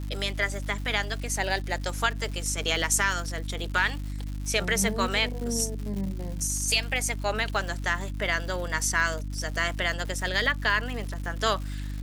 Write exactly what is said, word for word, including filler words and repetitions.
mientras está esperando que salga el plato fuerte, que sería el asado, o sea, el choripán. Siempre se come, pues, siempre se come cuando estás esperando un asado, o sea, estás esperando que salga la carne y mientras tanto